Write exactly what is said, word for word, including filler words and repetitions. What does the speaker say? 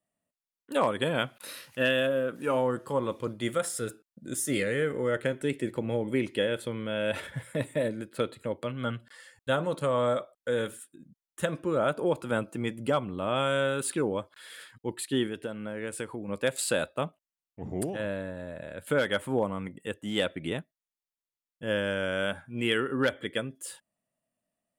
Ja, det kan jag. Eh, jag har kollat på diverse serier och jag kan inte riktigt komma ihåg vilka som eh, är lite trött i knoppen. Men däremot har jag eh, temporärt återvänt till mitt gamla eh, skrå och skrivit en recension åt F Z. Eh, föga förvånande ett J R P G. Eh, Near Replicant.